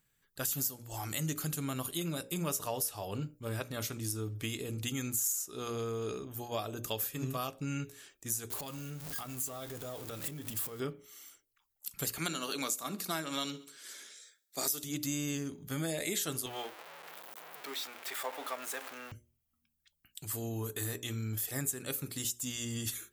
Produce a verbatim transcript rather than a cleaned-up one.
dachte ich mir so, boah, am Ende könnte man noch irgendwas, irgendwas raushauen, weil wir hatten ja schon diese B N-Dingens, äh, wo wir alle drauf hinwarten, mhm. diese Con-Ansage da und dann endet die Folge. Vielleicht kann man da noch irgendwas dran knallen und dann war so die Idee, wenn wir ja eh schon so durch ein T V-Programm zappen, wo äh, im Fernsehen öffentlich die